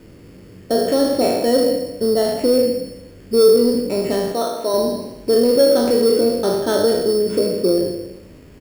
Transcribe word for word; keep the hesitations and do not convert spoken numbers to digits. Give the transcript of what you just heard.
Across sectors, industries, buildings and transport form the major contributors of carbon emissions here.